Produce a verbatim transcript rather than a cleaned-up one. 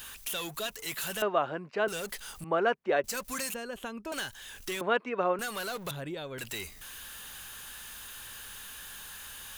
चौकात एखादा वाहन चालक मला त्याच्या पुढे जायला सांगतो ना, तेव्हा ती भावना मला भारी आवडते.